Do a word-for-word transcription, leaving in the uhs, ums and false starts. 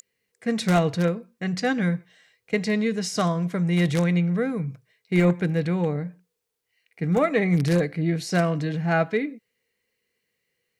Contralto and tenor continue the song from the adjoining room. He opened the door. Good morning, Dick. You sounded happy.